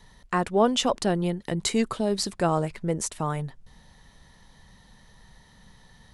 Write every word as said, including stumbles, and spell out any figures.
Add one chopped onion and two cloves of garlic minced fine.